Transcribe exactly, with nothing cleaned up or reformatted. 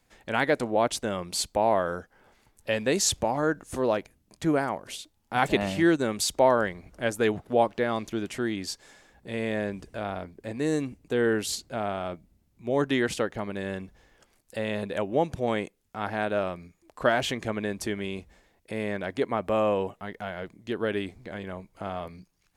and I got to watch them spar, and they sparred for like two hours. I Dang. could hear them sparring as they walked down through the trees. And uh, and then there's uh, more deer start coming in. And at one point, I had um, crashing coming into me, and I get my bow. I, I get ready, you know, um,